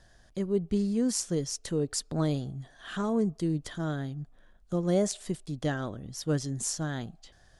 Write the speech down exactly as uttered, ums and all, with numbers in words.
It would be useless to explain how in due time the last fifty dollars was in sight.